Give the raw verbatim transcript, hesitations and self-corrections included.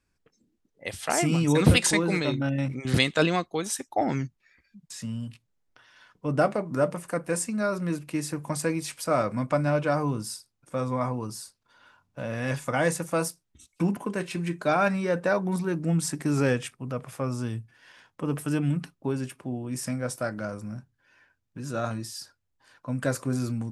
É fry, mano. Sim, Você não outra fica sem coisa comer. também. Inventa ali uma coisa e você come. Sim. Ou dá pra, dá pra ficar até sem gás mesmo, porque você consegue, tipo, sabe, uma panela de arroz, faz um arroz. É, fry, você faz tudo quanto é tipo de carne e até alguns legumes se quiser, tipo, dá pra fazer. Pô, dá pra fazer muita coisa, tipo, e sem gastar gás, né? Bizarro isso. Como que as coisas mudam.